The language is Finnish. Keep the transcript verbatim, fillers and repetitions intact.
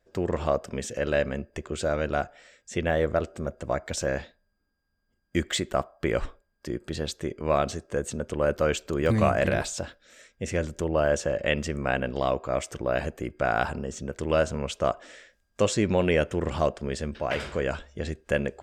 turhautumiselementti, kun sä vielä, siinä ei ole välttämättä vaikka se yksi tappio tyyppisesti, vaan sitten, että sinne tulee toistuu joka niin, erässä. Kyllä. Ja sieltä tulee se ensimmäinen laukaus tulee heti päähän, niin sinne tulee semmoista tosi monia turhautumisen paikkoja. Ja sitten kun